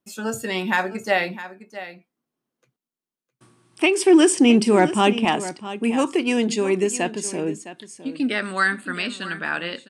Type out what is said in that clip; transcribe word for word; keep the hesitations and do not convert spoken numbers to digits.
Thanks for listening. Have a good day. Have a good day. Thanks for listening, Thanks to, for our listening to our podcast. We hope that you enjoyed this, this episode. You can get more information about it